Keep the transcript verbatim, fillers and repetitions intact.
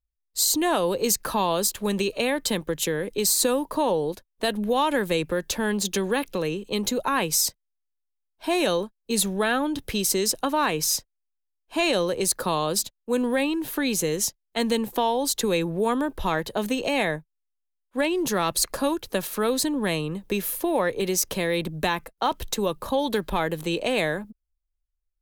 Snow is caused when the air temperature is so cold that water vapor turns directly into ice. Hail is round pieces of ice. Hail is caused when rain freezes and then falls to a warmer part of the air. Raindrops coat the frozen rain before it is carried back up to a colder part of the air